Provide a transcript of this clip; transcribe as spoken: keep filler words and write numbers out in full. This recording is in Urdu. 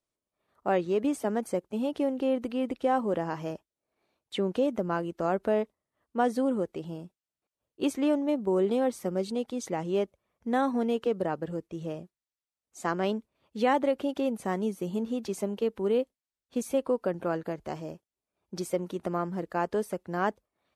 اور یہ بھی سمجھ سکتے ہیں کہ ان کے ارد گرد کیا ہو رہا ہے، چونکہ دماغی طور پر معذور ہوتے ہیں، اس لیے ان میں بولنے اور سمجھنے کی صلاحیت نہ ہونے کے برابر ہوتی ہے۔ سامعین، یاد رکھیں کہ انسانی ذہن ہی جسم کے پورے حصے کو کنٹرول کرتا ہے۔ جسم کی تمام حرکات و سکنات